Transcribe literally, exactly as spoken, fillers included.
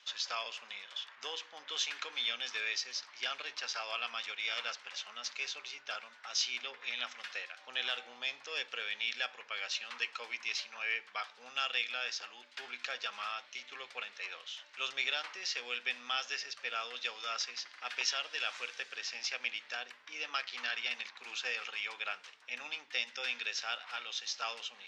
Estados Unidos, dos punto cinco millones de veces y han rechazado a la mayoría de las personas que solicitaron asilo en la frontera, con el argumento de prevenir la propagación de COVID diecinueve bajo una regla de salud pública llamada Título cuarenta y dos. Los migrantes se vuelven más desesperados y audaces a pesar de la fuerte presencia militar y de maquinaria en el cruce del Río Grande, en un intento de ingresar a los Estados Unidos.